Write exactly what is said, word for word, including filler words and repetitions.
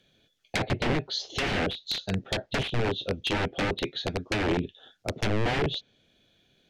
Academics, theorists, and practitioners of geopolitics have agreed upon no